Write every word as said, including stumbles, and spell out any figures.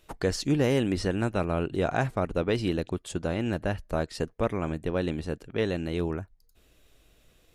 kes üle-eelmisel nädalal ja ähvardab esile kutsuda ennetähtaegsed parlamendivalimised veel enne jõule.